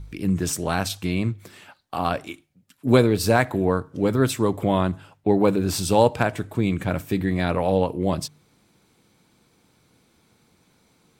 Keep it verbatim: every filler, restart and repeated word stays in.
in this last game, uh, whether it's Zach Orr, whether it's Roquan, or whether this is all Patrick Queen kind of figuring out all at once.